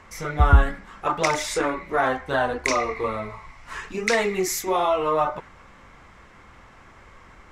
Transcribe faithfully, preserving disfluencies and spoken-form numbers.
So mine, I blush so bright that I glow, glow. You made me swallow up